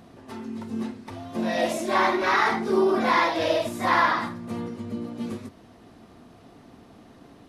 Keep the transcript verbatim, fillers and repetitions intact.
Es la naturaleza.